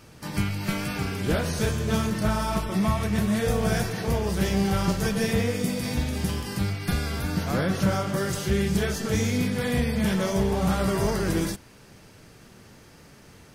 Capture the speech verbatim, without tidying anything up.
Just sitting on top of Mulligan Hill at closing of the day, Red Trapper Street just leaving, and oh, how the road is.